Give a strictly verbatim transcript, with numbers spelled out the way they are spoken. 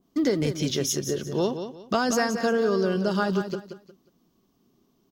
de neticesidir bu. Bazen karayollarında haydutlar